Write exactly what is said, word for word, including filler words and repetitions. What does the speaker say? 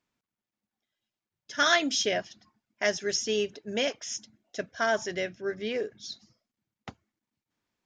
"Timeshift" has received mixed to positive reviews.